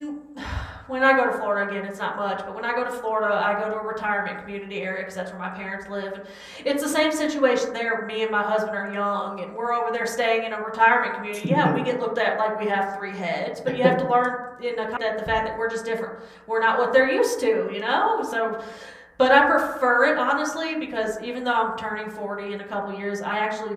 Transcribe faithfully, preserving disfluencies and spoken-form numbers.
when I go to Florida, again, it's not much, but when I go to Florida, I go to a retirement community area because that's where my parents live. And it's the same situation there. Me and my husband are young, and we're over there staying in a retirement community. Yeah, we get looked at like we have three heads, but you have to learn in a, that the fact that we're just different. We're not what they're used to, you know? So, but I prefer it, honestly, because even though I'm turning forty in a couple years, I actually